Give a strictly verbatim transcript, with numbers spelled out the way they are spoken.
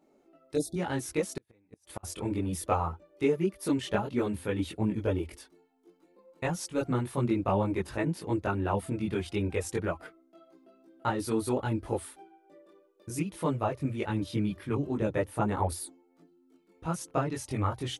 Das Bier als Gästefan ist fast ungenießbar, der Weg zum Stadion völlig unüberlegt. Erst wird man von den Bauern getrennt und dann laufen die durch den Gästeblock. Also so ein Puff. Sieht von weitem wie ein Chemieklo oder Bettpfanne aus. Passt beides thematisch